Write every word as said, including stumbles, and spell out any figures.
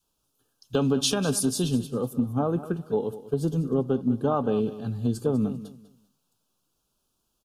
Dambadshana's decisions were often highly critical of President Robert Mugabe and his government.